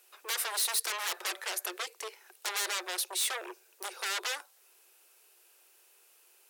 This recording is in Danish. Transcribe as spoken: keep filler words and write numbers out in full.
hvorfor vi synes, den her podcast er vigtig, og hvad der er vores mission. Vi håber,